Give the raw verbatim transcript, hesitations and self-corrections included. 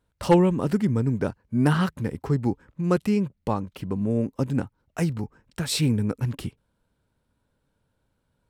ꯊꯧꯔꯝ ꯑꯗꯨꯒꯤ ꯃꯅꯨꯡꯗ ꯅꯍꯥꯛꯅ ꯑꯩꯈꯣꯏꯕꯨ ꯃꯇꯦꯡ ꯄꯥꯡꯈꯤꯕ ꯃꯑꯣꯡ ꯑꯗꯨꯅ ꯑꯩꯕꯨ ꯇꯁꯦꯡꯅ ꯉꯛꯍꯟꯈꯤ꯫